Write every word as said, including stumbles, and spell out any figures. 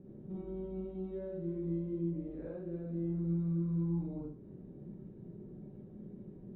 يجري لأجل